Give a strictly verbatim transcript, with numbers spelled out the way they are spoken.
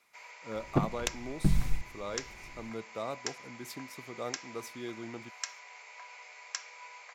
äh, arbeiten muss. Vielleicht haben wir da doch ein bisschen zu verdanken, dass wir so jemand wie